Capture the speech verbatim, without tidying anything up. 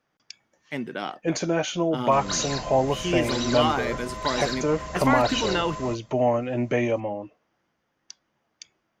ended up. International um, Boxing Hall of Fame member as far as Hector Camacho was born in Bayamon.